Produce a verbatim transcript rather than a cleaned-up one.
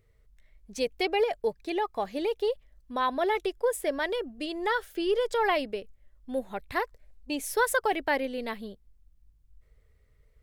ଯେତେବେଳେ ଓକିଲ କହିଲେ କି ମାମଲାଟିକୁ ସେମାନେ ବିନା ଫି'ରେ ଚଳାଇବେ, ମୁଁ ହଠାତ୍ ବିଶ୍ୱାସ କରିପାରିଲି ନାହିଁ!